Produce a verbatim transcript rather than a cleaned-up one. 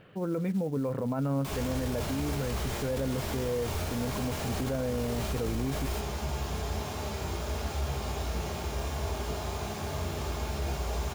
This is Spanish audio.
Por lo mismo, pues los romanos tenían el latín, los egipcios eran los que tenían como escritura de jeroglíficos.